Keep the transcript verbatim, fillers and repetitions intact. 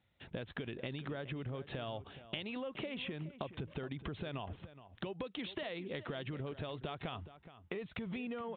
That's good at any Graduate Hotel, any location, up to thirty percent off. Go book your stay at graduate hotels dot com. It's Covino